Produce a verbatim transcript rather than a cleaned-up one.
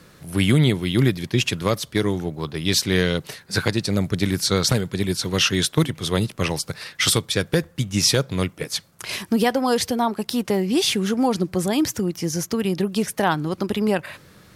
в июне, в июле две тысячи двадцать первого года. Если захотите нам поделиться, с нами поделиться вашей историей, позвоните, пожалуйста, шестьсот пятьдесят пять пятьдесят ноль пять. Ну, я думаю, что нам какие-то вещи уже можно позаимствовать из истории других стран. Ну, вот, например,